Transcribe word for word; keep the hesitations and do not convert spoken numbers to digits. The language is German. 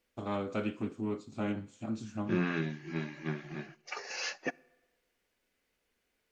äh, da die Kultur zu teilen, sich anzuschauen. Mhm, mhm, mhm.